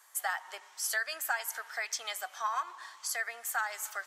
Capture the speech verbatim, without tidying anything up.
That the serving size for protein is a palm, serving size for